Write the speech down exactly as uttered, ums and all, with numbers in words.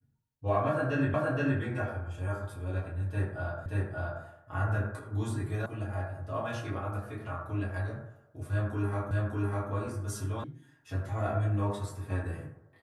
وعامة ده اللي ده اللي بينجح في المشاريع. خد في بالك ان انت يبقى انت يبقى عندك جزء كده كل حاجة. انت اه ماشي، يبقى عندك فكرة عن كل حاجة وفاهم كل حاجة، فاهم كل حاجة كويس، بس اللي هو عشان تحقق منه اقصى استفادة يعني.